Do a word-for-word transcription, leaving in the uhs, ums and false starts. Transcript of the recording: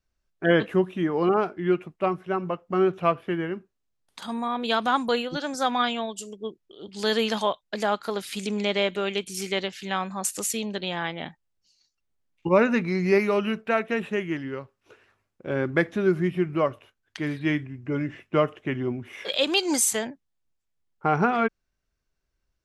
Evet, çok iyi. Ona YouTube'dan falan bakmanı tavsiye ederim. Tamam ya, ben bayılırım zaman yolculuklarıyla ha- alakalı filmlere, böyle dizilere falan hastasıyımdır yani. Bu arada geleceğe yolculuk derken şey geliyor. Ee, Back to the Future dört. Geleceğe Dönüş dört geliyormuş. Emin misin? Ha ha,